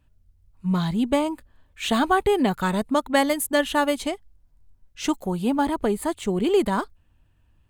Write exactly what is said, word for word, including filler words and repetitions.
મારી બેંક શા માટે નકારાત્મક બેલેન્સ દર્શાવે છે? શું કોઈએ મારા પૈસા ચોરી લીધા?